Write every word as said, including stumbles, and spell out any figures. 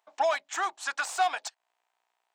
Deploy troops at the summit!